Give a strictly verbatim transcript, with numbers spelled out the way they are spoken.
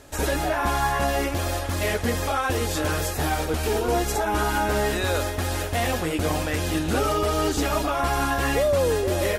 Tonight, everybody just have a good time. Yeah. And we gon' make you lose your mind. Woo.